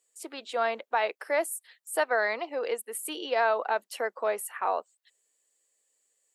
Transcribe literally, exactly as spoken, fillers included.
to be joined by Chris Severn, who is the C E O of Turquoise Health.